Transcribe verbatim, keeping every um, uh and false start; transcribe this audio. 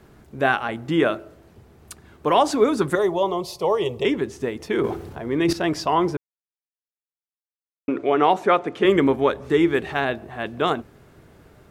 that idea. But also, it was a very well-known story in David's day, too. I mean, they sang songs when all throughout the kingdom of what David had, had done.